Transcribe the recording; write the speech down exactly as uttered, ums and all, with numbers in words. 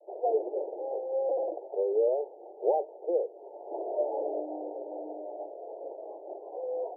Oh, yeah? Watch this.